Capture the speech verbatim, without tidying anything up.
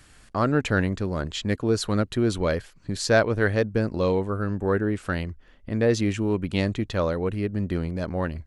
On returning to lunch, Nicholas went up to his wife, who sat with her head bent low over her embroidery frame, and as usual began to tell her what he had been doing that morning.